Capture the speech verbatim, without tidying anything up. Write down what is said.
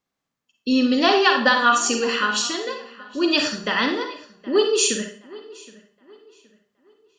Yemla-aɣ-d aɣersiw iḥercen, win ixeddɛen, win icebḥen.